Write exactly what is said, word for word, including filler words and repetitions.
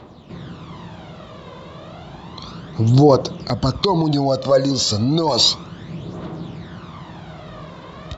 Вот, а потом у него отвалился нос.